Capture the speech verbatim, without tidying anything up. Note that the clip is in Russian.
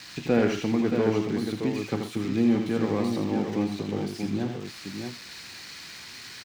Считаю, что мы готовы приступить к обсуждению первого основного пункта повестки дня.